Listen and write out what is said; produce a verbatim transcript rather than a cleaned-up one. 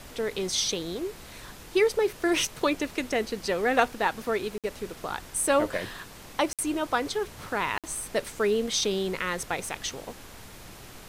character is Shane. Here's my first point of contention, Joe, right off the bat before I even get through the plot. So okay. I've seen a bunch of press that frame Shane as bisexual.